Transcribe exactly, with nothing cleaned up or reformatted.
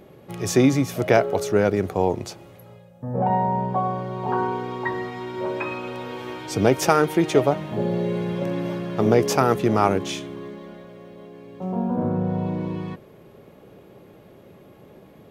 It's easy to forget what's really important. So make time for each other and make time for your marriage.